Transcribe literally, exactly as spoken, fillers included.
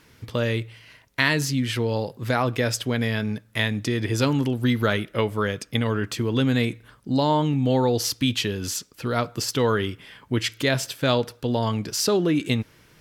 play. As usual, Val Guest went in and did his own little rewrite over it in order to eliminate long moral speeches throughout the story, which Guest felt belonged solely in